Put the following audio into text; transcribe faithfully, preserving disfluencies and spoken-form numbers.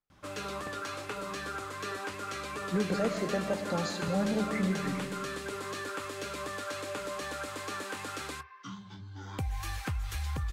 Le bref est d'importance moindre qu'une bulle.